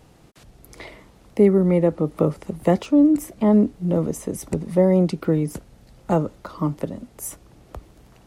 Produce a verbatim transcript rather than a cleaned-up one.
They were made up of both veterans and novices with varying degrees of confidence.